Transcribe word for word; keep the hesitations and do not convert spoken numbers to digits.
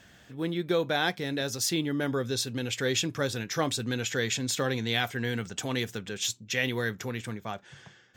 When you go back and as a senior member of this administration, President Trump's administration, starting in the afternoon of the twentieth of January of twenty twenty-five,